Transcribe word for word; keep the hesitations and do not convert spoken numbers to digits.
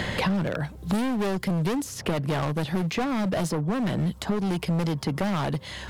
Counter, Lear will convince Skedgel that her job as a woman totally committed to God